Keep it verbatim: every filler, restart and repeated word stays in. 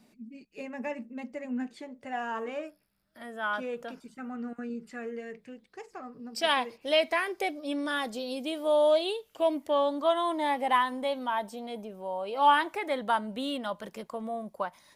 Di- e magari mettere una centrale che, Esatto. che ci siamo noi, cioè il- tu- questo non, non Cioè, potrebbe... le tante immagini di voi compongono una grande immagine di voi, o anche del bambino, perché comunque